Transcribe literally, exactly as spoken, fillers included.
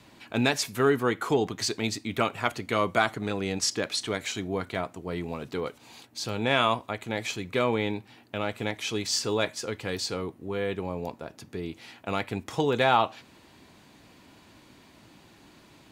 And that's very, very cool because it means that you don't have to go back a million steps to actually work out the way you want to do it. So now I can actually go in and I can actually select, okay, so where do I want that to be? And I can pull it out.